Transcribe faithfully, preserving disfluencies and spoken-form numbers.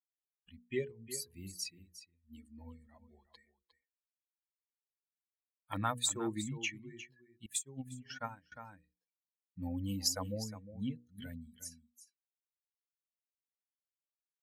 при первом свете дневной работы. Она все увеличивает и все уменьшает, но у ней самой нет границ.